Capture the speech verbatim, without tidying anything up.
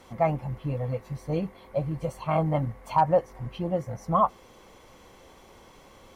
Again, computer literacy. If you just hand them tablets, computers and smart